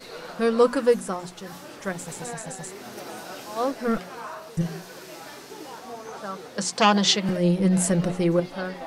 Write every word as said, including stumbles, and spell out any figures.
Her look of exhaustion dresses all her astonishingly in sympathy with her.